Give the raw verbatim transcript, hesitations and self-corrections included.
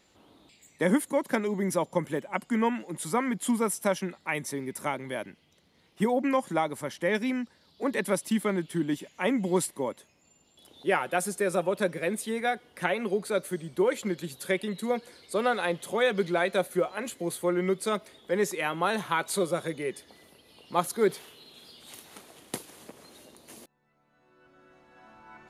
Der Hüftgurt kann übrigens auch komplett abgenommen und zusammen mit Zusatztaschen einzeln getragen werden. Hier oben noch Lageverstellriemen und etwas tiefer natürlich ein Brustgurt. Ja, das ist der Savotta Grenzjäger, kein Rucksack für die durchschnittliche Trekkingtour, sondern ein treuer Begleiter für anspruchsvolle Nutzer, wenn es eher mal hart zur Sache geht. Macht's gut!